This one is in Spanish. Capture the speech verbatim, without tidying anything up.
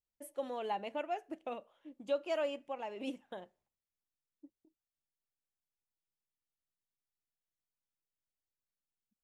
es como la mejor vez, pero yo quiero ir por la bebida.